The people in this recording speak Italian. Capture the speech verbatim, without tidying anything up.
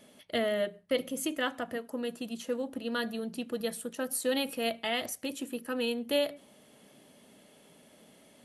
eh, perché si tratta, per- come ti dicevo prima, di un tipo di associazione che è specificamente